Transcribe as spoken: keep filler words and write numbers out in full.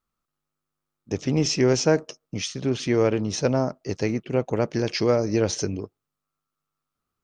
Definizio ezak instituzioaren izana eta egitura korapilatsua adierazten du.